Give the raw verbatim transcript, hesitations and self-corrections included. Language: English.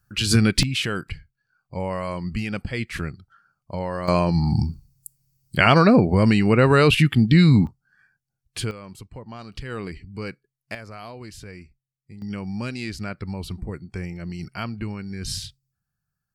purchasing a t-shirt or um, being a patron or um, I don't know. I mean, whatever else you can do to um, support monetarily. But as I always say, you know, money is not the most important thing. I mean, I'm doing this